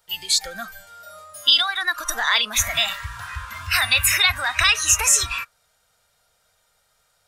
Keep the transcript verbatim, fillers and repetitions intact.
イドゥシ殿、いろいろなことがありましたね。破滅フラグは回避したし、